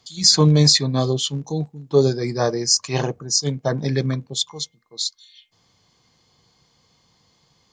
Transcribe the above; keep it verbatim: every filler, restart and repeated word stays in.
Aquí son mencionados un conjunto de deidades que representan elementos cósmicos.